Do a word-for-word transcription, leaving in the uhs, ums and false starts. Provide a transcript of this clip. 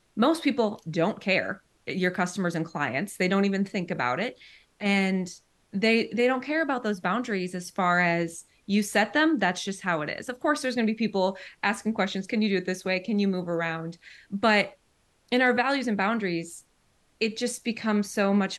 Most people don't care, your customers and clients. They don't even think about it. And they they don't care about those boundaries as far as you set them. That's just how it is. Of course, there's going to be people asking questions. Can you do it this way? Can you move around? But in our values and boundaries, it just becomes so much